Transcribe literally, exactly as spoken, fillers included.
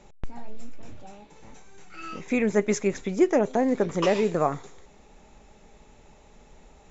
фильм записки экспедитора тайной канцелярии два